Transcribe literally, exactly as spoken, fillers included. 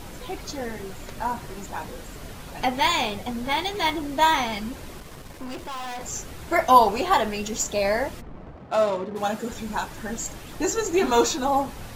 Pictures. Oh, it was fabulous. And then, and then, and then, and then, we thought, for, oh, we had a major scare. Oh, do we want to go through that first? This was the emotional